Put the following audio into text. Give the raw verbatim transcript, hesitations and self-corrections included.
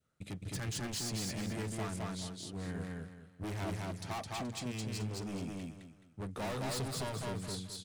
you could potentially see an N B A Finals where we have, have top two teams in the league, regardless of conference,